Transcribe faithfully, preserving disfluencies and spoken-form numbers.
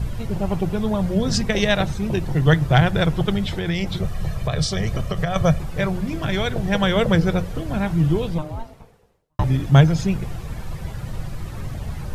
Eu tava tocando uma música e era assim, daí tu pegou a guitarra, era totalmente diferente. Eu sonhei que eu tocava, era um Mi maior e um Ré maior, mas era tão maravilhoso. Mas assim,